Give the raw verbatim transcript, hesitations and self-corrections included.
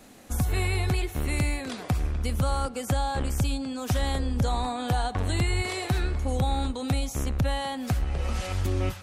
Fume, il fume, des vogues hallucinogènes dans la brume pour embaumer ses peines.